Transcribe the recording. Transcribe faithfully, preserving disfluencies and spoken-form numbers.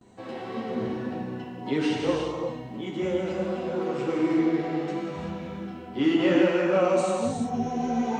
Ничто не держит и не раскусит.